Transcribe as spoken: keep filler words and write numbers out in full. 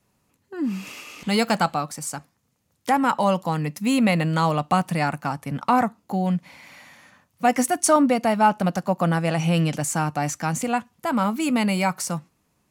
Hmm. No joka tapauksessa. Tämä olkoon nyt viimeinen naula patriarkaatin arkkuun, vaikka sitä zombieta ei välttämättä kokonaan vielä hengiltä saataiskaan, sillä tämä on viimeinen jakso